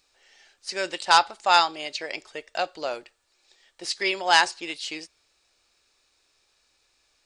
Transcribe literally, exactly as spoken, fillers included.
So go to the top of File Manager and click Upload. The screen will ask you to choose